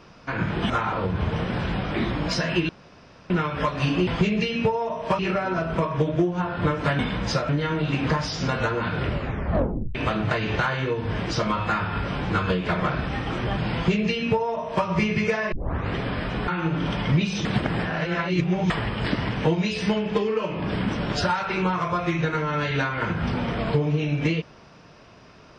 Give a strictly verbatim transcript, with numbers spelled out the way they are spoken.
tao sa ilang ng pag-iig, hindi po pag-iral at pagbubuhat ng kanya sa kanyang likas na dangal. Pantay tayo sa mata na may kapal. Hindi po pagbibigay ang mismo ay mo o mismong tulong sa ating mga kapatid na nangangailangan, kung hindi